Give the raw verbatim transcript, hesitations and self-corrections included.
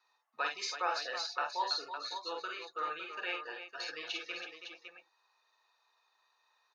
By this process, a falsehood was globally proliferated as legitimate.